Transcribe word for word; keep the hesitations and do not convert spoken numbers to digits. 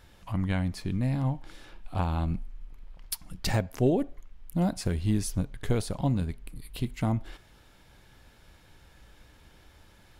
I'm going to now um, tab forward. All right, so here's the cursor on the, the kick drum.